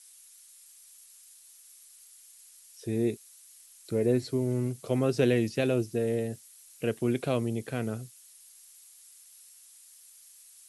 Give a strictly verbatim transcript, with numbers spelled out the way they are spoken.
Sí, tú eres un, ¿cómo se le dice a los de República Dominicana?